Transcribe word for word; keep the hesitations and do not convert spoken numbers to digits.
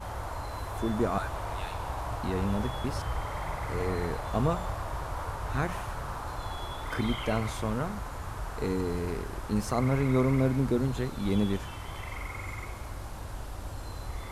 full bir yayınladık biz. Ee, ama her klipten sonra e, insanların yorumlarını görünce yeni bir